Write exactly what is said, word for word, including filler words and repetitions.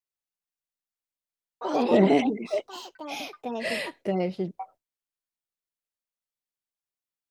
对，对，是